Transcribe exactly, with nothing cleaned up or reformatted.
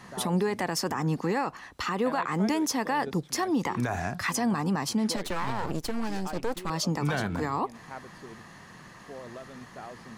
정도에 따라서 나뉘고요. 발효가 안 된 차가 녹차입니다. 네. 가장 많이 마시는 차죠. 이정환 아나운서도 좋아하신다고 네, 하셨고요. 네.